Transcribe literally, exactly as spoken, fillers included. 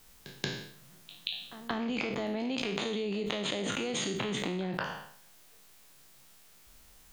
Handik eta hemendik itzuri egiten zaizkie zipriztinak.